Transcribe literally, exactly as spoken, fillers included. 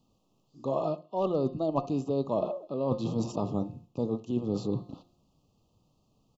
Got all the night markets there got a lot of different stuff one. Like got games also.